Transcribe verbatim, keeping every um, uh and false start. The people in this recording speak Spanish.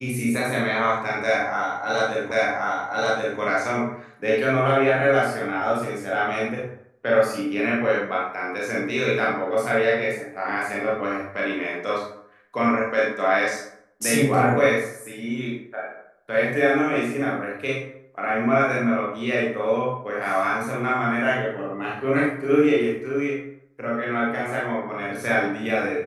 y sí se asemeja bastante a, a las del, a, a las del corazón. De hecho, no lo había relacionado, sinceramente, pero sí tiene pues bastante sentido y tampoco sabía que se estaban haciendo pues experimentos con respecto a eso. De Sí, igual, claro. pues sí, estoy estudiando medicina, pero es que ahora mismo la tecnología y todo pues avanza de una manera que por más que uno estudie y estudie, creo que no alcanza como ponerse al día de,